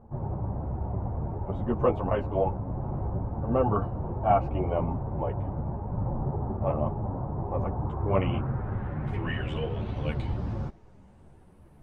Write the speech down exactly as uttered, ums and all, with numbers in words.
With some good friends from high school. I remember asking them, like, I don't know, I was like twenty-three years old, like,